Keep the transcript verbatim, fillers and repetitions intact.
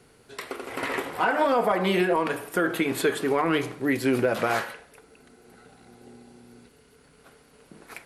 I don't know if I need it on the thirteen sixty-one. Let me resume that back.